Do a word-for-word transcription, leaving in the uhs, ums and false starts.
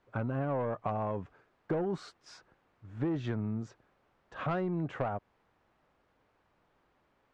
an hour of ghosts, visions, time travel.